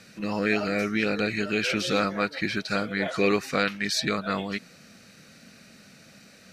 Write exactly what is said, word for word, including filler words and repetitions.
نهای غربی علیه قشر و زحمتکش تعمیرکار و فنی سیاهنمایی